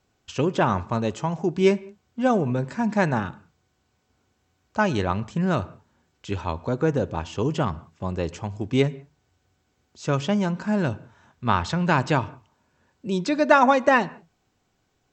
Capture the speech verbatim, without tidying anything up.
手掌放在窗户边，让我们看看啊。大野狼听了，只好乖乖地把手掌放在窗户边。小山羊看了，马上大叫：你这个大坏蛋！